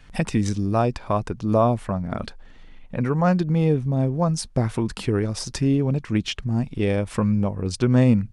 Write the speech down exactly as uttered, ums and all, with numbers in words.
Hetty's light-hearted laugh rang out, and reminded me of my once baffled curiosity when it reached my ear from Nora's domain.